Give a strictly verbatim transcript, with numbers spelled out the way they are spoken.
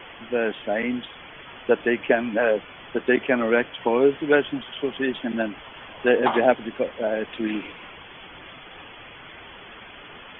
the signs that they can uh, that they can erect for the Residents Association, and they'd be happy to uh, to